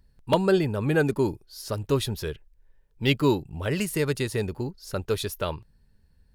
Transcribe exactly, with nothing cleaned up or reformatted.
మమ్మల్ని నమ్మినందుకు సంతోషం సార్. మీకు మళ్ళీ సేవ చేసేందుకు సంతోషిస్తాం.